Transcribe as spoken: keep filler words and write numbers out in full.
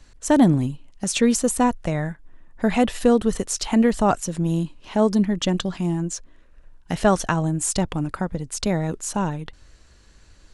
Suddenly, as Teresa sat there, her head filled with its tender thoughts of me, held in her gentle hands, I felt Alan's step on the carpeted stair outside.